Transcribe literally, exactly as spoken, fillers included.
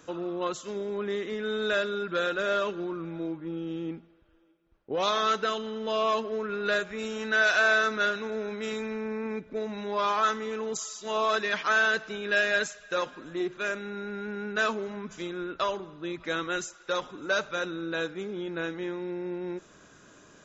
الرسول إلا البلاغ المبين وعد الله الذين آمنوا منكم وعملوا الصالحات ليستخلفنهم في الأرض كما استخلف الذين من